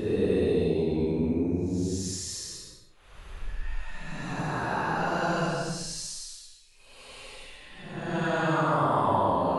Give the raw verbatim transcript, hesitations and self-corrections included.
things has